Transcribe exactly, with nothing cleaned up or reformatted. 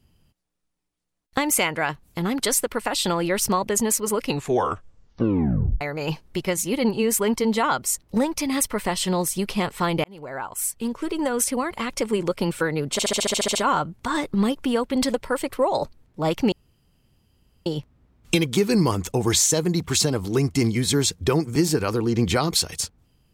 I'm Sandra, and I'm just the professional your small business was looking for. Hire me, because you didn't use LinkedIn Jobs. LinkedIn has professionals you can't find anywhere else, including those who aren't actively looking for a new job, but might be open to the perfect role, like me. In a given month, over seventy percent of LinkedIn users don't visit other leading job sites.